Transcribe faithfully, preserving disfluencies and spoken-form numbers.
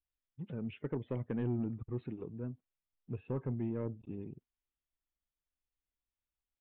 آه، مش فاكر بصراحة كان ايه الدروس اللي قدام، بس هو كان بيقعد ي-